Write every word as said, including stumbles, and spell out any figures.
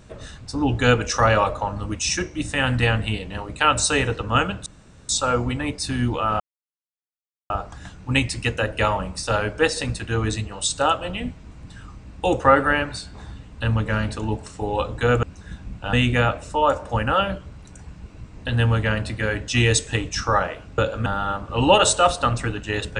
It's a little Gerber tray icon which should be found down here. Now we can't see it at the moment, so we need to uh, uh, we need to get that going. So best thing to do is in your Start menu, All Programs, and we're going to look for Gerber Amiga five point oh, and then we're going to go G S P Tray. But um, a lot of stuff's done through the G S P